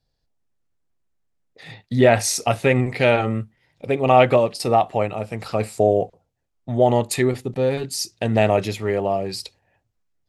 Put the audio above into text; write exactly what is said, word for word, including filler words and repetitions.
Yes, I think um I think when I got up to that point, I think I fought one or two of the birds, and then I just realized